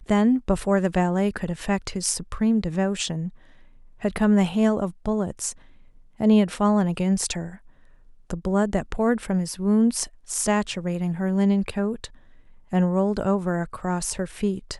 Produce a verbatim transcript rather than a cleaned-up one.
Then, before the valet could effect his supreme devotion, had come the hail of bullets, and he had fallen against her, the blood that poured from his wounds saturating her linen coat and rolled over across her feet.